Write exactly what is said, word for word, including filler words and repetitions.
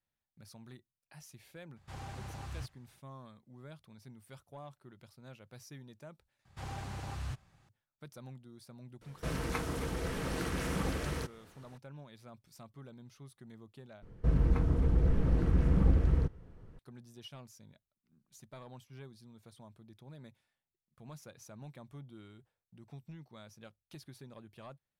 m'a semblé assez faible. En fait, c'est presque une fin ouverte où on essaie de nous faire croire que le personnage a passé une étape. En fait, ça manque de, ça manque de concret euh, fondamentalement. Et c'est un, c'est un peu la même chose que m'évoquait la... Comme le disait Charles, c'est, c'est pas vraiment le sujet, ou sinon de façon un peu détournée, mais pour moi, ça, ça manque un peu de, de contenu, quoi. C'est-à-dire, qu'est-ce que c'est une radio pirate ?